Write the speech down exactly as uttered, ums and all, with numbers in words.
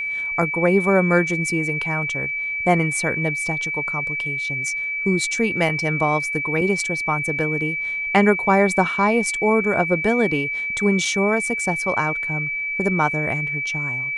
or graver emergency is encountered than in certain obstetrical complications, whose treatment involves the greatest responsibility and requires the highest order of ability to ensure a successful outcome for the mother and her child.